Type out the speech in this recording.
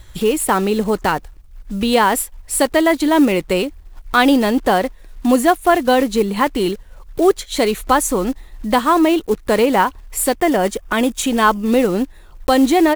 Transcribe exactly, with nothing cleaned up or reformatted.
हे सामील होतात. बियास सतलजला मिळते आणि नंतर मुझफ्फरगढ जिल्ह्यातील उच शरीफपासून दहा मैल उत्तरेला सतलज आणि चिनाब मिळून पंजनद